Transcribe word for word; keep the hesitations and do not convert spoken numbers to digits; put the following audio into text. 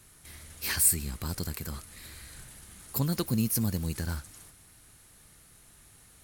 安いアパートだけど、こんなとこにいつまでもいたら